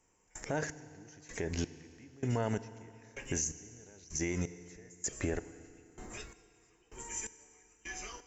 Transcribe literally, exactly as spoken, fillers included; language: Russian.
Ах, душечка, для любимой мамочки, с днем рождения, часть первая.